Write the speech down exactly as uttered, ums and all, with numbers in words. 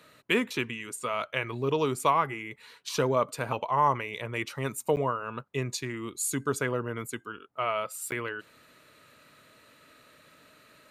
Big Chibiusa and Little Usagi show up to help Ami, and they transform into Super Sailor Moon and Super uh, Sailor